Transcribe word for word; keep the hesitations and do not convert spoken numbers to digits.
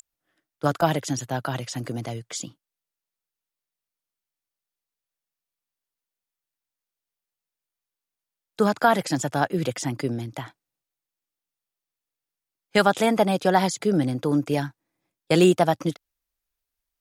tuhatkahdeksansataakahdeksankymmentäyksi. tuhatkahdeksansataayhdeksänkymmentä. He ovat lentäneet jo lähes kymmenen tuntia ja liitävät nyt